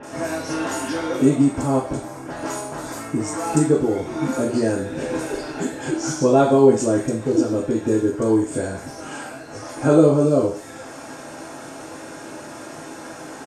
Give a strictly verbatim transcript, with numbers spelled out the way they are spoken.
Iggy Pop is giggable again. Well, I've always liked him because I'm a big David Bowie fan. Hello, hello.